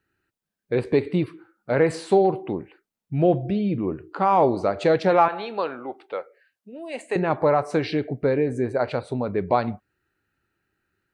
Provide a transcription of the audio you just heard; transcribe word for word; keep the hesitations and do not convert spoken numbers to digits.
respectiv resortul, mobilul, cauza, ceea ce îl animă în luptă, nu este neapărat să-și recupereze acea sumă de bani,